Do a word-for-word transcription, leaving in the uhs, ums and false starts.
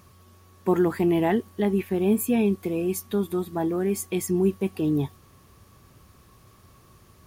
Por lo general, la diferencia entre estos dos valores es muy pequeña.